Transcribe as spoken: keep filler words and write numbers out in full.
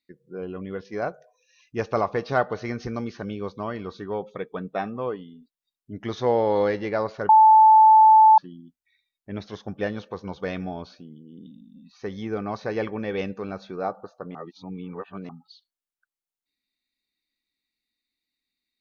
de la universidad. Y hasta la fecha, pues siguen siendo mis amigos, ¿no? Y los sigo frecuentando y incluso he llegado a ser y en nuestros cumpleaños pues nos vemos y seguido, ¿no? Si hay algún evento en la ciudad, pues también aviso y nos reunimos.